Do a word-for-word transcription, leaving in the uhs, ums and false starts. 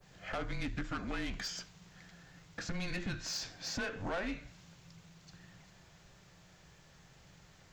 having it different lengths. Because, I mean, if it's set right,